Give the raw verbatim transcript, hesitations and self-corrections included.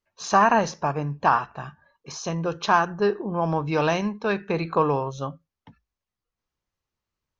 Sara è spaventata, essendo Chad un uomo violento e pericoloso.